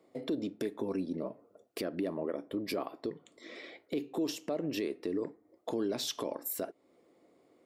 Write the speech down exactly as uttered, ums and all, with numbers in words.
di pecorino che abbiamo grattugiato e cospargetelo con la scorza.